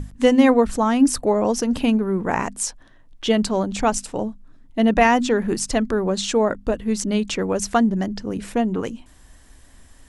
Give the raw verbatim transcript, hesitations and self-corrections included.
Then there were flying squirrels and kangaroo rats, gentle and trustful, and a badger whose temper was short but whose nature was fundamentally friendly.